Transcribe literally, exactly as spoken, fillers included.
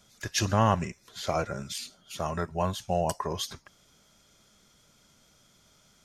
The tsunami sirens sounded once more across the